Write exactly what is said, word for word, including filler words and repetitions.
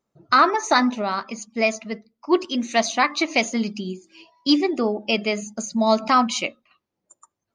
Ammasandra is blessed with good infrastructure facilities even though it is a small township.